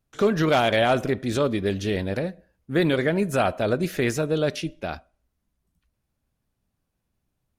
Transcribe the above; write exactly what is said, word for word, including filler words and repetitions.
Per scongiurare altri episodi del genere, venne organizzata la difesa della città.